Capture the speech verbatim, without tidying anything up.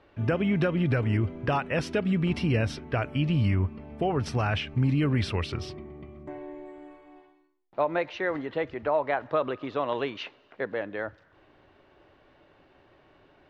w w w dot s w b t s dot e d u forward slash media resources. Oh, make sure when you take your dog out in public, he's on a leash. Here, Bandera.